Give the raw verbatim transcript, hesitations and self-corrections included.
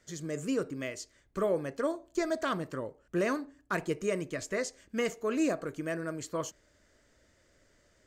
με δύο τιμές, προ-μετρό και μετά-μετρό. Πλέον, αρκετοί ενοικιαστές με ευκολία προκειμένου να μισθώσουν